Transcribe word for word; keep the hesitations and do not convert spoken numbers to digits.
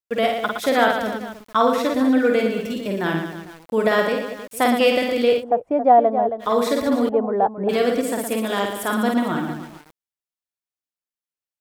യുടെ അക്ഷരാർത്ഥം ഔഷധങ്ങളുടെ നിധി എന്നാണ്. കൂടാതെ സങ്കേതത്തിലെ സസ്യജാലങ്ങൾ ഔഷധമൂല്യമുള്ള നിരവധി സസ്യങ്ങളാൽ സമ്പന്നമാണ്.